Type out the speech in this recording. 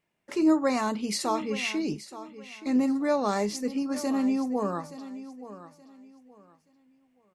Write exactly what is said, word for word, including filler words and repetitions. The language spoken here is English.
Looking around, he saw his sheep, and then realized that he was in a new world.